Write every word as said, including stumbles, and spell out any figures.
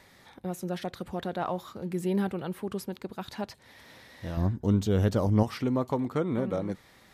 was unser Stadtreporter da auch gesehen hat und an Fotos mitgebracht hat. Ja, und äh, hätte auch noch schlimmer kommen können, ne? Mhm. Da eine